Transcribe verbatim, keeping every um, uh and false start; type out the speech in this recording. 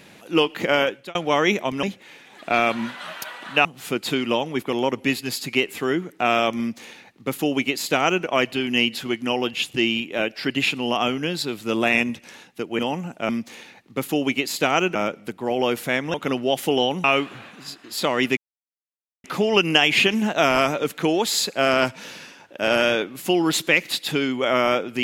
Look, uh, don't worry, I'm not um, not for too long. We've got a lot of business to get through. Um, before we get started, I do need to acknowledge the uh, traditional owners of the land that we're on. Um, before we get started, uh, the Grollo family. I'm not going to waffle on. Oh, sorry, the Kulin Nation, uh, of course. Uh, uh, full respect to uh, the